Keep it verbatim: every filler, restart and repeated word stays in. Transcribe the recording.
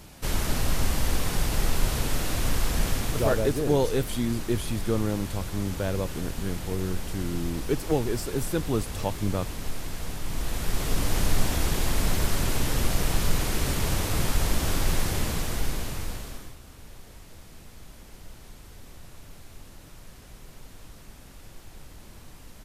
Part, it's, well, if she's if she's going around and talking bad about the, the employer to it's well, it's as simple as talking about.